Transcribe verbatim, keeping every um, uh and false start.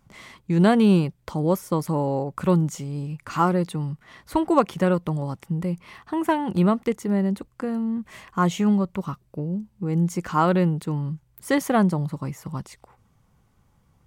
유난히 더웠어서 그런지 가을에 좀 손꼽아 기다렸던 것 같은데 항상 이맘때쯤에는 조금 아쉬운 것도 같고 왠지 가을은 좀 쓸쓸한 정서가 있어가지고